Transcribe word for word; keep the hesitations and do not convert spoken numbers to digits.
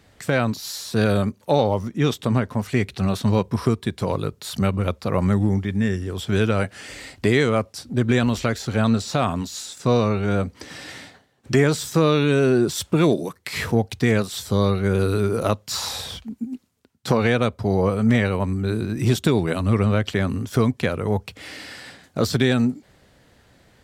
konsekvens av just de här konflikterna som var på sjuttiotalet, som jag berättade om med Wounded Knee och så vidare, det är ju att det blev någon slags renässans för dels för språk och dels för att ta reda på mer om historien, hur den verkligen funkade. Och alltså det är en